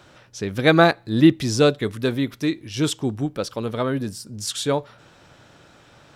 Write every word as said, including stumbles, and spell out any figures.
C'est vraiment l'épisode que vous devez écouter jusqu'au bout parce qu'on a vraiment eu des discussions